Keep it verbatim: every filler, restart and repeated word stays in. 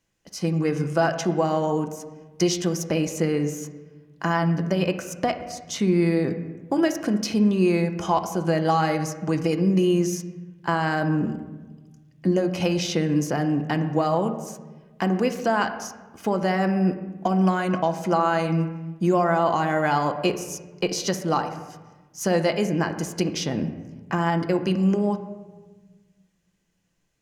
with virtual worlds, digital spaces, and they expect to almost continue parts of their lives within these um, locations and, and worlds. And with that, for them, online, offline, U R L, I R L, it's it's just life. So there isn't that distinction. And it will be more